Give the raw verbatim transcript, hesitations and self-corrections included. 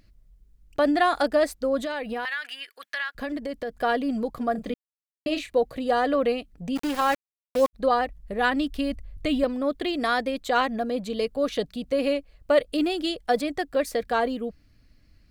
पंदरां अगस्त दो ज्हार ञारां गी उत्तराखंड दे तत्कालीन मुक्खमंत्री रमेश पोखरियाल होरें दीदीहाट, कोटद्वार, रानीखेत ते यमुनोत्री नांऽ दे चार नमें जि'ले घोशत कीते हे, पर इ'नें गी अजें तक्कर सरकारी रूप